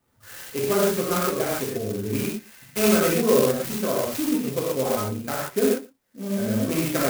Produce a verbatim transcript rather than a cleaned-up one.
e quasi soltanto gas e polveri. È una nebulosa che si trova subito sotto Handitak, mm. eh, quindi siamo